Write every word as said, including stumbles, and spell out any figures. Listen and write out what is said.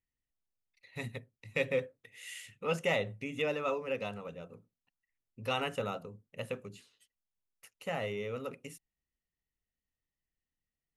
बस क्या है, डीजे वाले बाबू मेरा गाना बजा दो, गाना चला दो, ऐसा कुछ। क्या है ये, मतलब इस।